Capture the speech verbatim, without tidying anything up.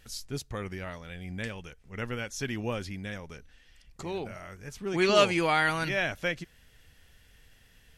It's this part of the Ireland, and he nailed it. Whatever that city was, he nailed it. Cool. And, uh, it's really we cool. love you, Ireland. Yeah, thank you.